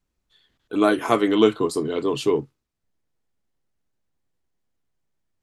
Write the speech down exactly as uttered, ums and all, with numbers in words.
like having a look or something. I'm not sure.